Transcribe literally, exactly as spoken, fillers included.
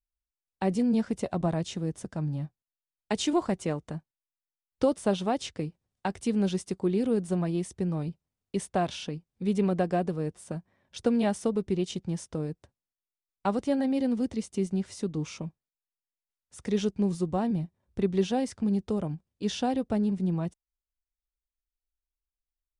Один нехотя оборачивается ко мне. А чего хотел-то? Тот со жвачкой активно жестикулирует за моей спиной, и старший, видимо, догадывается, что мне особо перечить не стоит. А вот я намерен вытрясти из них всю душу. Скрежетнув зубами, приближаюсь к мониторам и шарю по ним внимательно.